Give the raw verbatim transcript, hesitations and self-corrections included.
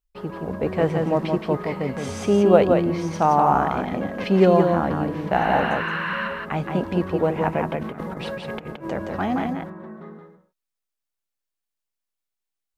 people, because if more people could see what you saw and feel how you felt, I think people would have a better perspective of their planet.